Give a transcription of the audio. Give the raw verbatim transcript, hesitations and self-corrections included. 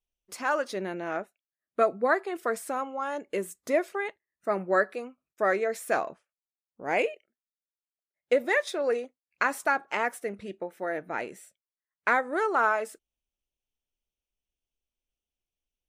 intelligent enough, but working for someone is different from working for yourself, right? Eventually, I stopped asking people for advice. I realized